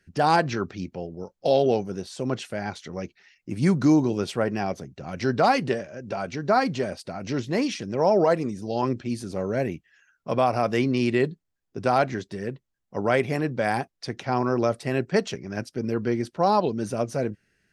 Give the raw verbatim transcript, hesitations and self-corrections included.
Dodger people were all over this so much faster. Like if you Google this right now, it's like Dodger Digest, Dodger Digest, Dodgers Nation. They're all writing these long pieces already about how they needed, the Dodgers did, a right-handed bat to counter left-handed pitching. And that's been their biggest problem, is outside of